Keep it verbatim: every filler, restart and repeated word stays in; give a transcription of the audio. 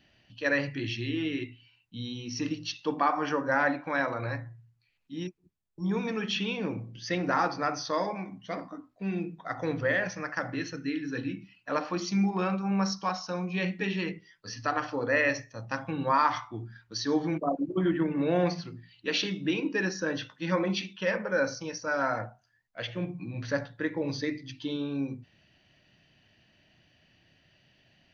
que era R P G e se ele te topava jogar ali com ela, né? E em um minutinho, sem dados, nada, só, só com a conversa na cabeça deles ali, ela foi simulando uma situação de R P G. Você está na floresta, está com um arco, você ouve um barulho de um monstro, e achei bem interessante, porque realmente quebra, assim, essa... Acho que um, um certo preconceito de quem